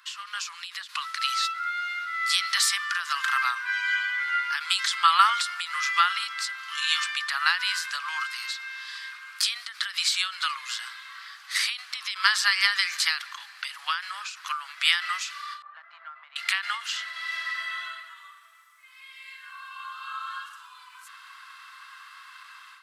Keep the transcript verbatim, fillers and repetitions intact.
Persones unides pel Crist, gent de sempre del Raval, amics malalts, minusvàlids i hospitalaris de Lourdes, gent de tradició andalusa, gente de más allá del charco, peruanos, colombianos, latinoamericanos.